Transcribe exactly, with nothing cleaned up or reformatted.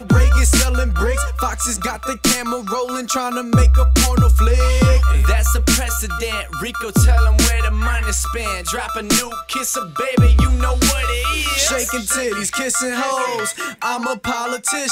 Reagan selling bricks, Foxes got the camera rolling, trying to make a porno flick. That's a precedent, Rico tell him where the money spent. Drop a new kiss a baby, you know what it is. Shaking titties, kissing hoes, I'm a politician.